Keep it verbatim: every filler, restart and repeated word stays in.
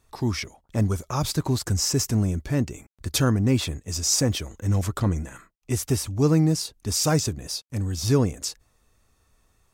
crucial. And with obstacles consistently impending, determination is essential in overcoming them. It's this willingness, decisiveness, and resilience